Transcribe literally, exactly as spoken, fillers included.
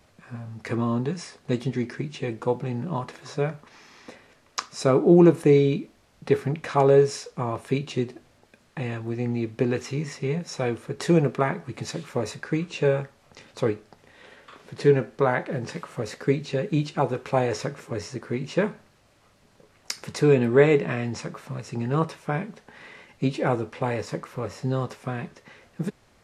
um, commanders, legendary creature, goblin artificer. So all of the different colours are featured uh, within the abilities here. So for two and a black we can sacrifice a creature, sorry, for two and a black and sacrifice a creature, each other player sacrifices a creature. For two and a red and sacrificing an artifact, each other player sacrifices an artifact. And for